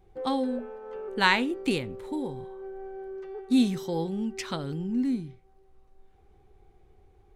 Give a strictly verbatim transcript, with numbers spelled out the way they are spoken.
欧来点破，一红成绿。